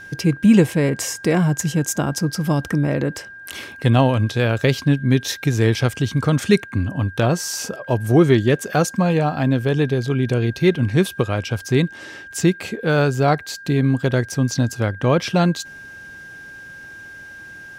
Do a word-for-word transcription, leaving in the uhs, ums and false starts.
Bielefeld, der hat sich jetzt dazu zu Wort gemeldet. Genau, und er rechnet mit gesellschaftlichen Konflikten. Und das, obwohl wir jetzt erstmal ja eine Welle der Solidarität und Hilfsbereitschaft sehen. Z I G äh, sagt dem Redaktionsnetzwerk Deutschland,